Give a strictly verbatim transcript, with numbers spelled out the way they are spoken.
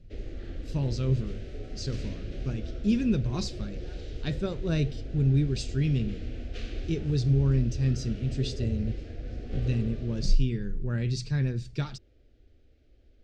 falls over so far. Like, even the boss fight, I felt like when we were streaming it, it was more intense and interesting than it was here, where I just kind of got